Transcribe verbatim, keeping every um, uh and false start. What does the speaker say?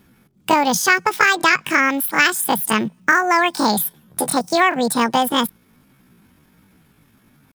Go to shopify.com slash system, all lowercase, to take your retail business